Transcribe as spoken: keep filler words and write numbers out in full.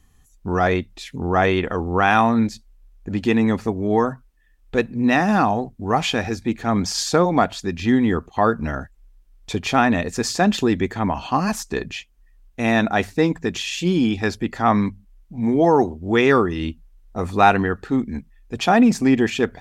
right, right around the beginning of the war. But now Russia has become so much the junior partner to China. It's essentially become a hostage. And I think that Xi has become more wary of Vladimir Putin. The Chinese leadership